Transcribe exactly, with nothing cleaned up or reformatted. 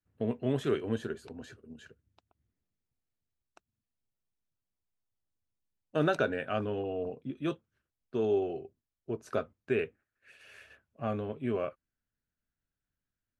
お、面白い、面白いです。面白い、面白い。あ、なんかね、あの、ヨヨットを使って、あの、要は、